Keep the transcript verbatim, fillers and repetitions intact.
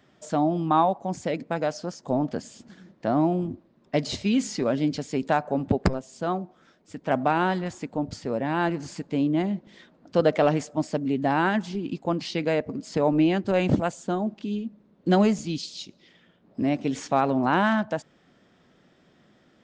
mal consegue pagar suas contas. Então, é difícil a gente aceitar como população, você trabalha, você cumpre o seu horário, você tem, né, toda aquela responsabilidade, e quando chega a época do seu aumento, é a inflação que não existe, né, que eles falam lá, está